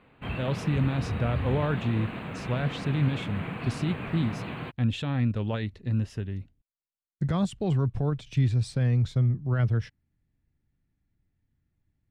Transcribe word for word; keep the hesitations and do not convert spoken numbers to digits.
L C M S dot org slash city mission to seek peace and shine the light in the city. The Gospels report Jesus saying some rather